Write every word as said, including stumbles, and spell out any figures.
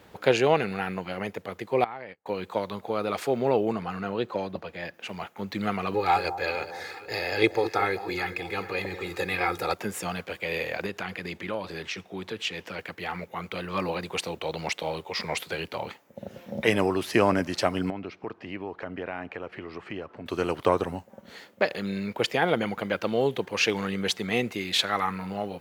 Occasione in un anno veramente particolare, co ricordo ancora della Formula uno, ma non è un ricordo perché insomma continuiamo a lavorare per, ehm, riportare qui anche il Gran Premio, quindi tenere alta l'attenzione perché a detta anche dei piloti del circuito eccetera, capiamo quanto è il valore di questo autodromo storico sul nostro territorio. E in evoluzione, diciamo, il mondo sportivo cambierà anche la filosofia appunto dell'autodromo? Beh, in questi anni l'abbiamo cambiata molto, proseguono gli investimenti, sarà l'anno nuovo